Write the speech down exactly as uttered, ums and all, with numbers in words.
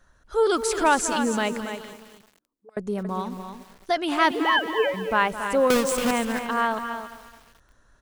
Who looks cross at you, Michael? roared the Amal. Let me have you, and by Thor's hammer I'll...